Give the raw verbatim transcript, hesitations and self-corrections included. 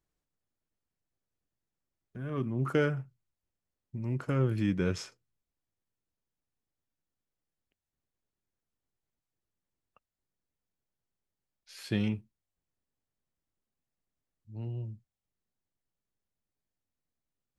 Eu nunca, nunca vi dessa. Sim. Hum,